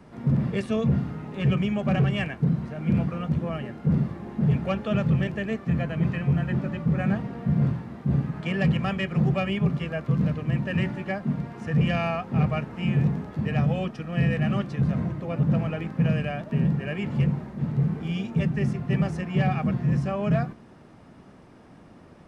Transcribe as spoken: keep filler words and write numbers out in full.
Eso es lo mismo para mañana, o sea, el mismo pronóstico para mañana. En cuanto a la tormenta eléctrica, también tenemos una alerta temprana, que es la que más me preocupa a mí, porque la, la tormenta eléctrica sería a partir de las ocho o nueve de la noche, o sea, justo cuando estamos en la víspera de la, de, de la Virgen, y este sistema sería a partir de esa hora